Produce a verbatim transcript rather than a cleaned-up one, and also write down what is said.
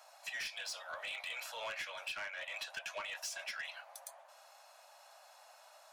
Confucianism remained influential in China into the twentieth century.